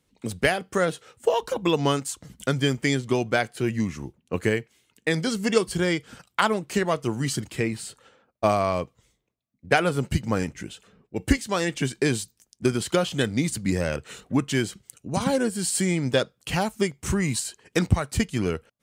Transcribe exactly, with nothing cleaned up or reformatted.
It's bad press for a couple of months, and then things go back to usual, okay? In this video today, I don't care about the recent case. Uh, that doesn't pique my interest. What piques my interest is the discussion that needs to be had, which is, why does it seem that Catholic priests in particular